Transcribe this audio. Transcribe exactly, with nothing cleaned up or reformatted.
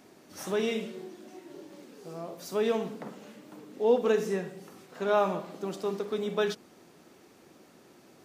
в, своей, в своем образе храма, потому что он такой небольшой.